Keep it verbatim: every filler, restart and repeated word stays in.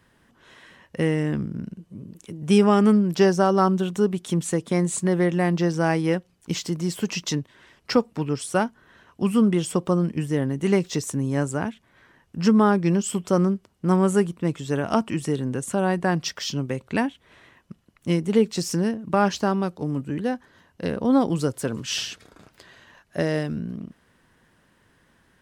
Ee, divanın cezalandırdığı bir kimse kendisine verilen cezayı işlediği suç için çok bulursa uzun bir sopanın üzerine dilekçesini yazar. Cuma günü sultanın namaza gitmek üzere at üzerinde saraydan çıkışını bekler. E, dilekçesini bağışlanmak umuduyla e, ona uzatırmış. E,